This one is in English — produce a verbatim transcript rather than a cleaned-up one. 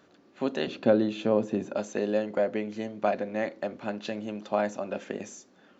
Footage clearly shows his assailant grabbing him by the neck and punching him twice on the face.